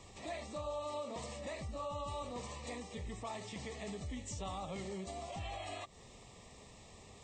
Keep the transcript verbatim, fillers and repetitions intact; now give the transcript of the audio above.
McDonald's, McDonald's, Kentucky Fried Chicken en de Pizza Hut.